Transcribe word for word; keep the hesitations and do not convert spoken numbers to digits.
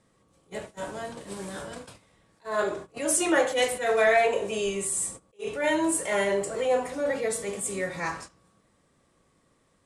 Yep, that one, and then that one. Um, you'll see my kids, they're wearing these aprons, and Liam, come over here so they can see your hat.